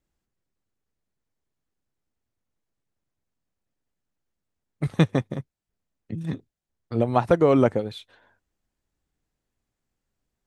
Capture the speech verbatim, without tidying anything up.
لما احتاج اقول لك يا باشا.